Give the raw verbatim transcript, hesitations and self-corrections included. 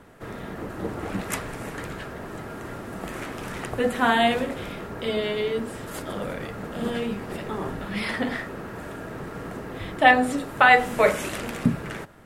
The time is alright. Oh, time is five fourteen.